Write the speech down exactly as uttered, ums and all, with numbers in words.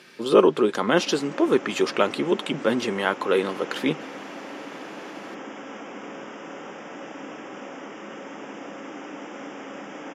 Wzoru trójka mężczyzn po wypiciu szklanki wódki będzie miała kolejną we krwi.